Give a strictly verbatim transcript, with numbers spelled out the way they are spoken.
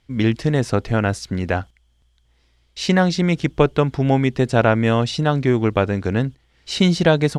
밀튼에서 태어났습니다. 신앙심이 깊었던 부모 밑에 자라며 신앙교육을 받은 그는 신실하게